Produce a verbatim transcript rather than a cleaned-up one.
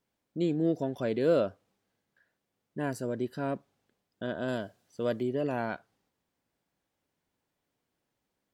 นี่หมู่ของข้อยเด้อน้าสวัสดีครับอ่าๆสวัสดีเด้อล่ะ